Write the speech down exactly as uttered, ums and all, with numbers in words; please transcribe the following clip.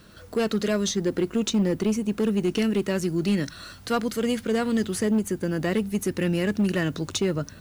която трябваше да приключи на тридесет и първи декември тази година. Това потвърди в предаването Седмицата на Дарик вице-премиерът Миглена Плугчиева.